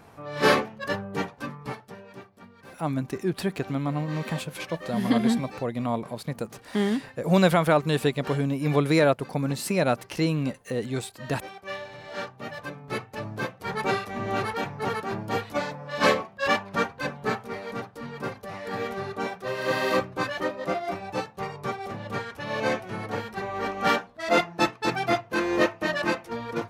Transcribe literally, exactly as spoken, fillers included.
använt det uttrycket, men man har nog kanske förstått det om man har lyssnat på originalavsnittet. Mm. Hon är framförallt nyfiken på hur ni involverat och kommunicerat kring just detta.